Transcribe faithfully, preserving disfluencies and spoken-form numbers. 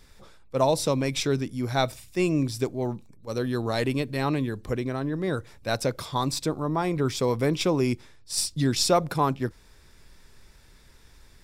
but also make sure that you have things that will, whether you're writing it down and you're putting it on your mirror, that's a constant reminder. So eventually your subconscious, your